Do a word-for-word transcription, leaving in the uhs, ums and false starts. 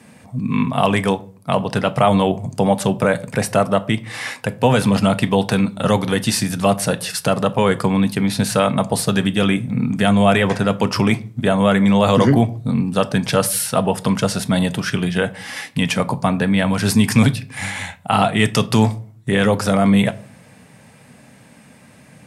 a legal, alebo teda právnou pomocou pre, pre startupy. Tak povedz možno, aký bol ten rok dvetisícdvadsať v startupovej komunite. My sme sa naposledy videli v januári, alebo teda počuli v januári minulého mm-hmm. roku. Za ten čas, alebo v tom čase sme aj netušili, že niečo ako pandémia môže vzniknúť. A je to tu, je rok za nami.